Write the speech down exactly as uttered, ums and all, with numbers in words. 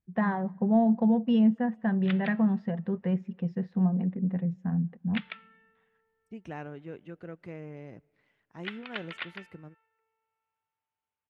dados? ¿Cómo, cómo piensas también dar a conocer tu tesis? Que eso es sumamente interesante, ¿no? Sí, claro, yo, yo creo que ahí una de las cosas que más